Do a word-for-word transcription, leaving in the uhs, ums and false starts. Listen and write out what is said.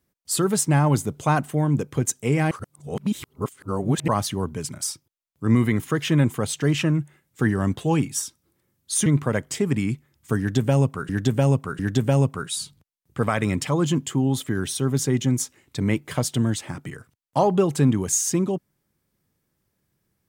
ServiceNow is the platform that puts A I across your business, removing friction and frustration for your employees, suiting productivity for your developer, your developer, your developers, providing intelligent tools for your service agents to make customers happier, all built into a single